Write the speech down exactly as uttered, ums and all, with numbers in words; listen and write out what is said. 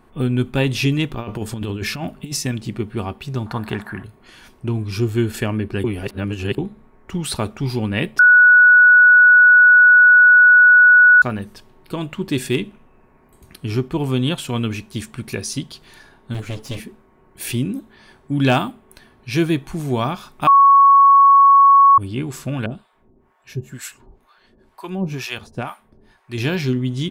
euh, ne pas être gêné par la profondeur de champ, et c'est un petit peu plus rapide en temps de calcul. Donc je veux faire mes plaques, tout sera toujours net. Sera net. Quand tout est fait, je peux revenir sur un objectif plus classique, un objectif fine, où là, je vais pouvoir... Vous voyez, au fond, là, je suis flou. Comment je gère ça? Déjà, je lui dis